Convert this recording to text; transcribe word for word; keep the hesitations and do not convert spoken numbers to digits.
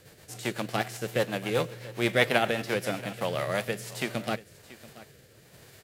It's too complex to fit in a view, we break it out into its own controller. Or if it's too complex